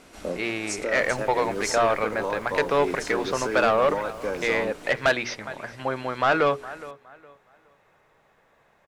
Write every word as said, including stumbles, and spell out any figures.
y es un poco complicado realmente, más que todo porque usa un operador que es malísimo, es muy muy malo.